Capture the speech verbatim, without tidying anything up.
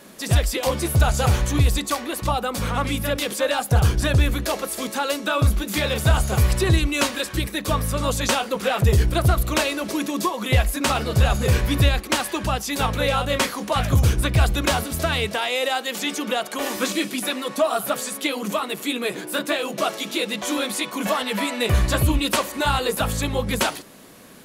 Dziś jak się ojciec starza, czuję, że ciągle spadam. Ambicja mnie przerasta, żeby wykopać swój talent, dałem zbyt wiele w zastaw. Chcieli mnie ugrać, piękne kłamstwo, noszę ziarno prawdy. Wracam z kolejną płytą do gry jak syn marnotrawny. Widzę jak miasto patrzy na plejadę mych upadków. Za każdym razem wstaję, daję radę w życiu, bratku. Weź wypij ze mną toast za wszystkie urwane filmy, za te upadki, kiedy czułem się kurwa niewinny. Czasu nie cofnę, ale zawsze mogę zapić.